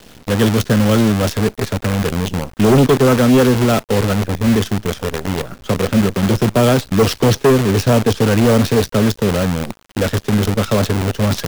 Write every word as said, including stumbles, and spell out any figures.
ya que el coste anual va a ser exactamente el mismo. Lo único que va a cambiar es la organización de su tesorería. O sea, por ejemplo, con doce pagas, los costes de esa tesorería van a ser estables todo el año. La gestión de su caja va a ser mucho más